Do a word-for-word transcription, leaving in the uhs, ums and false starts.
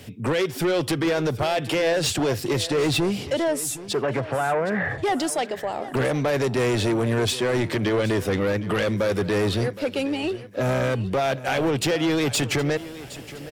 Great thrill to be on the podcast with It's Daisy. It is. Is it like a flower? Yeah, just like a flower. Graham by the daisy. When you're a star, you can do anything, right? Graham by the daisy. You're picking me? Uh, but I will tell you, it's a tremendous...